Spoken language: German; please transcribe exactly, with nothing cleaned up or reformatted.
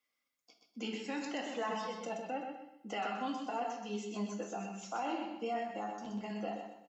Die fünfte flache Treppe der Rundfahrt wies insgesamt zwei Bergwertungen